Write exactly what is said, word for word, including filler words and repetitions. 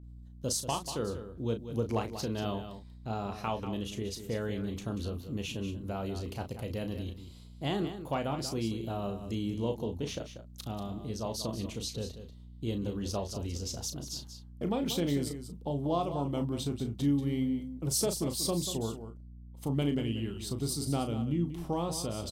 The sponsor would, would like to know uh, how the ministry is faring in terms of mission, values, and Catholic identity. And quite honestly, uh, the local bishop um, is also interested in the results of these assessments. And my understanding is a lot of our members have been doing an assessment of some sort for many, many years. So this is not a new process.